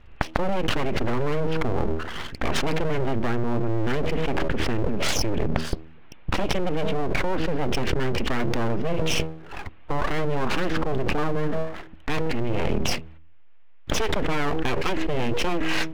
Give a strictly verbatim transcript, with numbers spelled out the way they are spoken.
Fully accredited online school that's recommended by more than ninety-six percent of students. Take individual courses at just ninety-five dollars each, or earn your high school diploma at any age. Check us out at S V H S